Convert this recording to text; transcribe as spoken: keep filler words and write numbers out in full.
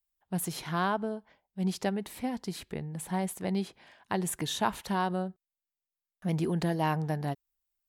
was ich habe, wenn ich damit fertig bin. Das heißt, wenn ich alles geschafft habe, wenn die Unterlagen dann da